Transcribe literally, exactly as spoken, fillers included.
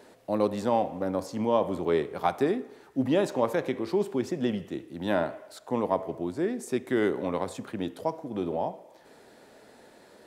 en leur disant ben, « dans six mois, vous aurez raté », ou bien est-ce qu'on va faire quelque chose pour essayer de l'éviter? Eh bien, ce qu'on leur a proposé, c'est qu'on leur a supprimé trois cours de droit